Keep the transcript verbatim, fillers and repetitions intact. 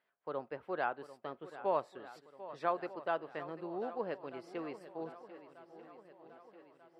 Foram perfurados tantos poços. Já o deputado Fernando Hugo reconheceu o esforço